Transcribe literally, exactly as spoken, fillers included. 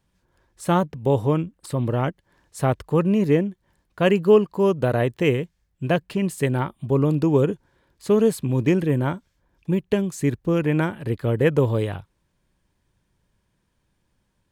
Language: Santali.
ᱥᱟᱛᱵᱟᱦᱚᱱ ᱥᱚᱢᱨᱟᱴ ᱥᱟᱛᱠᱚᱨᱱᱤ ᱨᱮᱱ ᱠᱟᱹᱨᱤᱜᱚᱞ ᱠᱚ ᱫᱟᱨᱟᱭ ᱛᱮ ᱫᱟᱠᱠᱷᱤᱱ ᱥᱮᱱᱟᱜ ᱵᱚᱞᱚᱱ ᱫᱩᱣᱟᱹᱨ ᱥᱚᱨᱮᱥ ᱢᱩᱫᱤᱞ ᱨᱮᱱᱟᱜ ᱢᱤᱫᱴᱟᱝ ᱥᱤᱨᱯᱟᱹ ᱨᱮᱱᱟᱜ ᱨᱮᱠᱚᱨᱰ ᱮ ᱫᱚᱦᱚᱭᱟ ᱾